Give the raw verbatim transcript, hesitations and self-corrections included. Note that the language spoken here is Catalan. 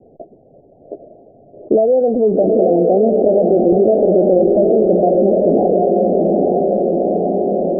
L'àrea dels voltants de la muntanya es troba protegida per tota l'estat en comtats nacionals.